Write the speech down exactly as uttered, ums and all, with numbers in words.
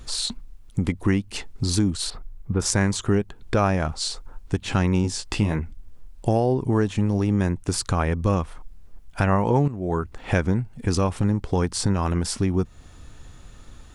the Greek Zeus, the Sanskrit Dayas, the Chinese Tian, all originally meant the sky above, and our own word, heaven, is often employed synonymously with